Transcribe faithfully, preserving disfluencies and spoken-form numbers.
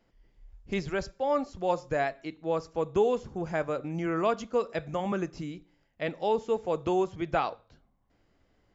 His response was that it was for those who have a neurological abnormality and also for those without.